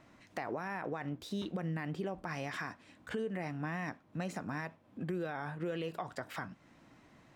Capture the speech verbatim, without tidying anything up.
แต่ว่าวันที่วันนั้นที่เราไปอะค่ะคลื่นแรงมากไม่สามารถเรือเรือเล็กออกจากฝั่ง